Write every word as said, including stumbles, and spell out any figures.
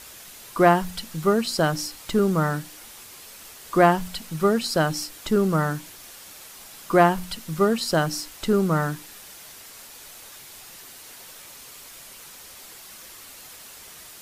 graft versus tumor, graft versus tumor, graft versus tumor.